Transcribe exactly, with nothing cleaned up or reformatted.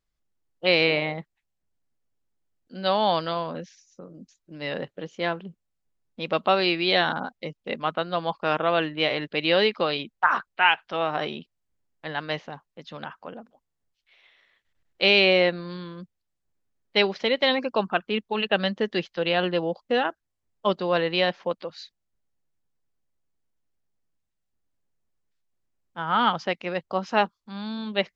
Eh, no, no, es um, medio despreciable. Mi papá vivía este, matando mosca, agarraba el, dia- el periódico y tac, tac, todas ahí en la mesa, hecho un asco la mosca. Em, ¿te gustaría tener que compartir públicamente tu historial de búsqueda o tu galería de fotos? Ah, o sea que ves cosas, mm, ves